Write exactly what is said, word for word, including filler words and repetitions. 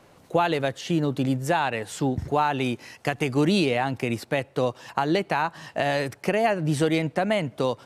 quale vaccino utilizzare, su quali categorie anche rispetto all'età, eh, crea disorientamento